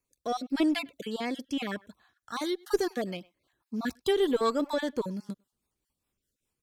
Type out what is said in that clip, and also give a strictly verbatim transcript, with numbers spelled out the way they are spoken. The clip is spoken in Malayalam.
ഓഗ്മെന്റഡ് റിയാലിറ്റി ആപ്പ് അത്ഭുതം തന്നെ. മറ്റൊരു ലോകം പോലെ തോന്നുന്നു.